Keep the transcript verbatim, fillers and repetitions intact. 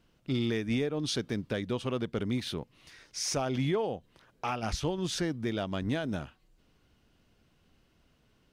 Le dieron setenta y dos horas de permiso. Salió a las once de la mañana.